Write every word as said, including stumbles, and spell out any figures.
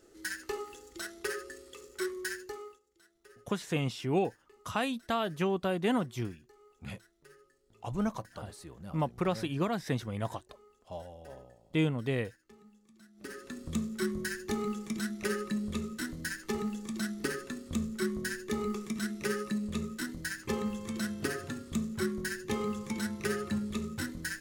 星選手を書いた状態でのじゅうい、ね、危なかったですよね、はい、まあ、プラス五十嵐選手もいなかったはっていうので、